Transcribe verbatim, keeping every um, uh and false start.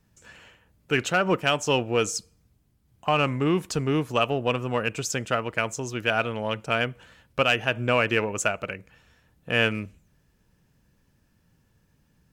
The tribal council was on a move-to-move level, one of the more interesting tribal councils we've had in a long time, but I had no idea what was happening. And